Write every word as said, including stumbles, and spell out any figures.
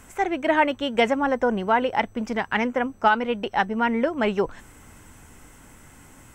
వైఎస్ఆర్ విగ్రహానికి గజమాలతో నివాళి అర్పించిన అనంతరం కామిరెడ్డి అభిమానులు మరియు